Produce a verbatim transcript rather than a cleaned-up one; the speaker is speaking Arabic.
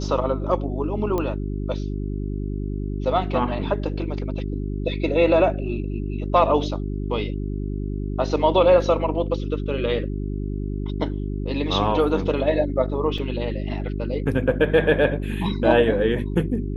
تقتصر على الاب والام والاولاد بس. زمان كان يعني صح. حتى كلمه لما تحكي تحكي العيله، لا ال- ال- الاطار اوسع شويه. هسه موضوع العيله صار مربوط بس بدفتر العيله. اللي مش من اه جو دفتر فهمت. العيله انا بعتبروش من العيله، يعني عرفت علي؟ ايوه ايوه